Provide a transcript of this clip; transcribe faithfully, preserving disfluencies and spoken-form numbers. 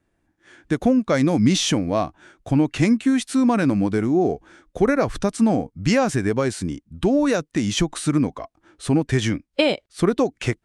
で、今回のミッションは、この研究室生まれのモデルを、これらふたつのビアーセデバイスにどうやって移植するのか、その手順、ええ、それと結